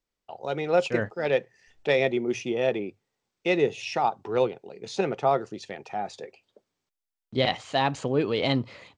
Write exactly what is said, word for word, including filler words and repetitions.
I mean, let's sure. give credit to Andy Muschietti. It is shot brilliantly. The cinematography is fantastic. Yes, absolutely. And